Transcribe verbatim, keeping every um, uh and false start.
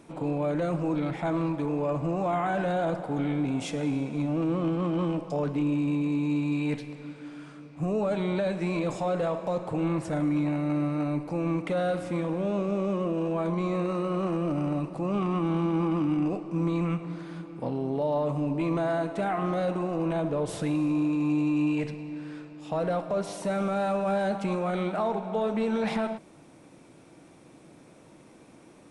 وله الحمد وهو على كل شيء قدير هو الذي خلقكم فمنكم كافر ومنكم مؤمن والله بما تعملون بصير خلق السماوات والأرض بالحق